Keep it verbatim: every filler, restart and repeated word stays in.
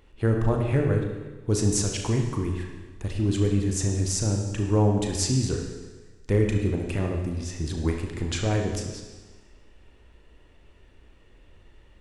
Hereupon Herod was in such great grief that he was ready to send his son to Rome to Caesar, there to give an account of these his wicked contrivances.